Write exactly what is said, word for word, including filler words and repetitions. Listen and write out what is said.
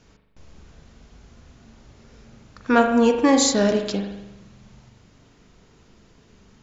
магнитные шарики